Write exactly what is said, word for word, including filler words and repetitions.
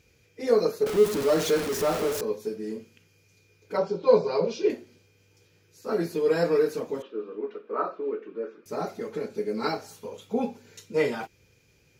I onda se plus dvadeset četiri sata se odsedi. Kad se to završi, stavi se u rerno, recimo ako ćete za ručak pratu, uveć u deset sati, okrenete ga na stosku, ne ja.